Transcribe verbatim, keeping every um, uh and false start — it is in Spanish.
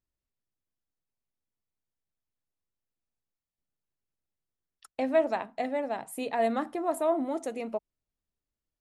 Es verdad, es verdad. Sí, además que pasamos mucho tiempo.